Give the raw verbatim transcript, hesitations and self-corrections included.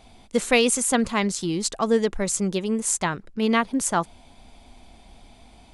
The phrase is sometimes used, although the person giving the stump may not himself